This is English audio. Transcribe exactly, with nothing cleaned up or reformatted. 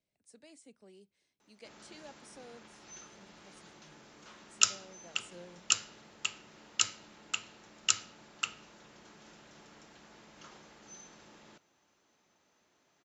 So basically, you get two episodes. So that's a...